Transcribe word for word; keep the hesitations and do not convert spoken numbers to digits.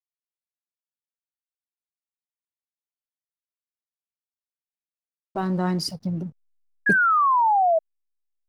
Ben de aynı şekilde.